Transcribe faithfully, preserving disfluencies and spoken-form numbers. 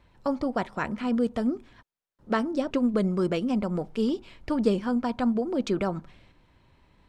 Ông thu hoạch khoảng hai mươi tấn, bán giá trung bình mười bảy nghìn đồng một ký, thu về hơn ba trăm bốn mươi triệu đồng.